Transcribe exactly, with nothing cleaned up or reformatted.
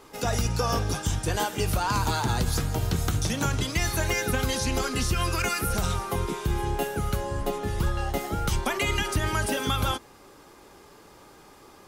Turn up the vibes. She know the neta neta me, she know the shunguruta. Pandina chema chema.